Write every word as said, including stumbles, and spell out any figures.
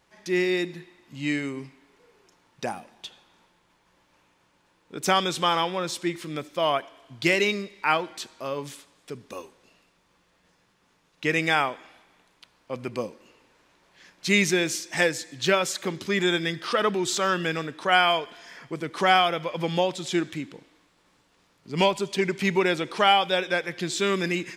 did you doubt? The time is mine. I want to speak from the thought, getting out of the boat. Getting out of the boat. Jesus has just completed an incredible sermon on the crowd, with a crowd of, of a multitude of people. There's a multitude of people. There's a crowd that, that consumed, and he,